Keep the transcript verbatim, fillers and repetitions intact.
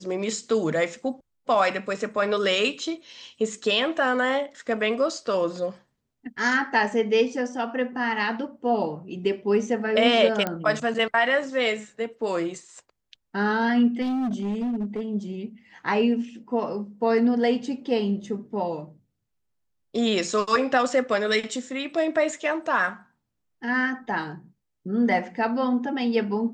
e mistura. Aí fica o pó, e depois você põe no leite, esquenta, né? Fica bem gostoso. Ah, tá. Você deixa só preparado o pó e depois você vai É, que pode usando. fazer várias vezes depois. Ah, entendi, entendi. Aí ficou- põe no leite quente o pó. Isso, ou então você põe no leite frio e põe para esquentar. Ah, tá. Hum, deve ficar bom também. E é bom